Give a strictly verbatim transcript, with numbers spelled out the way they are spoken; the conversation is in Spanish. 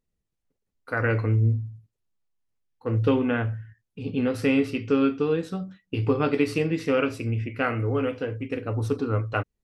carga con, con toda una i- inocencia y todo, todo eso, y después va creciendo y se va resignificando. Bueno, esto de Peter Capusotto tam-